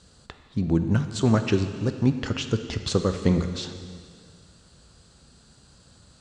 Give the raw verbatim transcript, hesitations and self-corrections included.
He would not so much as let me touch the tips of our fingers.